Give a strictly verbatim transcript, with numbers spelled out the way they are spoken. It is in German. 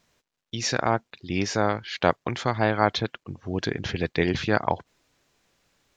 Isaac Leeser starb unverheiratet und wurde in Philadelphia auch